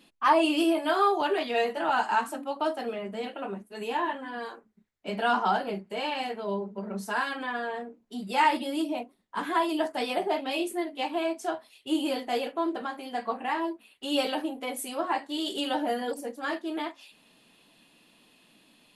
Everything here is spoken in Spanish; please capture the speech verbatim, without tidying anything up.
Ahí dije, no, bueno, yo he trabajado, hace poco terminé el taller con la maestra Diana, he trabajado en el TED o por Rosana, y ya, y yo dije, ajá, y los talleres de Meisner que has hecho, y el taller con Matilda Corral, y en los intensivos aquí, y los de Deus Ex Machina,